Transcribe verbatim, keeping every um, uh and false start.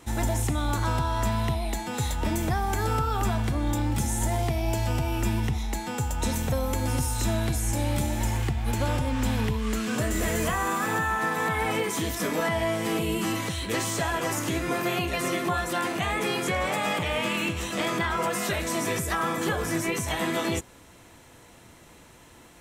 with a smile, but not all I want to say. Just those choices we both made. When the lights drift away, the shadows keep moving as it was like any day. And now stretches his arm, closes his hand on his